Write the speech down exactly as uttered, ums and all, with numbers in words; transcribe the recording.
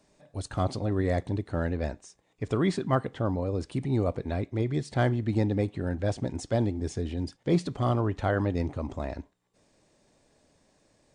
was constantly reacting to current events. If the recent market turmoil is keeping you up at night, maybe it's time you begin to make your investment and spending decisions based upon a retirement income plan.